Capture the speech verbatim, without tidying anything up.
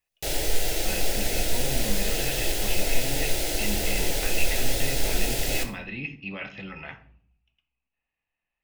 Participó en numerosas exposiciones entre Alicante, Valencia, Madrid y Barcelona.